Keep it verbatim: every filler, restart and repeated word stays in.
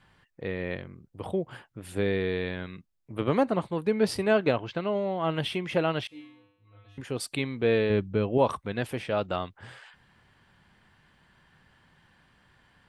וכו', ו... ובאמת אנחנו עובדים בסינרגיה, אנחנו שנינו אנשים של אנשים, אנשים שעוסקים ב... ברוח, בנפש האדם.